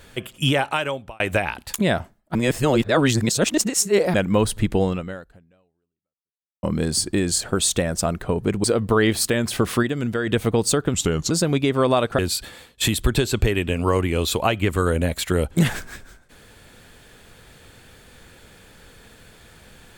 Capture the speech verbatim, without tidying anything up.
Like, yeah, I don't buy that. Yeah. I mean, the only reason that most people in America know um, is is her stance on COVID was a brave stance for freedom in very difficult circumstances, and we gave her a lot of credit. She's participated in rodeos, so I give her an extra.